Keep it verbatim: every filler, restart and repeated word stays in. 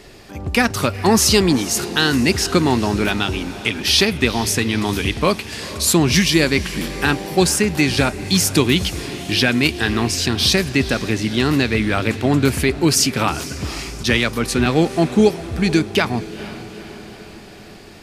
Quatre anciens ministres, un ex-commandant de la marine et le chef des renseignements de l'époque sont jugés avec lui. Un procès déjà historique. Jamais un ancien chef d'État brésilien n'avait eu à répondre de faits aussi graves. Jair Bolsonaro encourt plus de quarante ans.